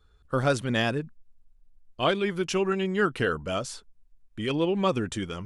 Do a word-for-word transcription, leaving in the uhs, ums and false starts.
Her husband added, "I leave the children in your care, Bess. Be a little mother to them."